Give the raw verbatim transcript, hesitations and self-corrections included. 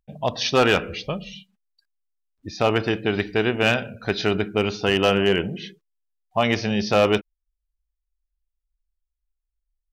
atışlar yapmışlar. İsabet ettirdikleri ve kaçırdıkları sayılar verilmiş. Hangisinin isabet